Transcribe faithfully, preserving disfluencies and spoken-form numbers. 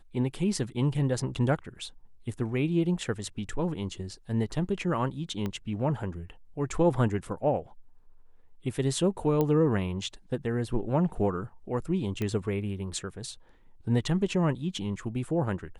In the case of incandescent conductors, if the radiating surface be twelve inches and the temperature on each inch be one hundred, or twelve hundred for all, if it is so coiled or arranged that there is but one quarter, or three inches of radiating surface, then the temperature on each inch will be four hundred.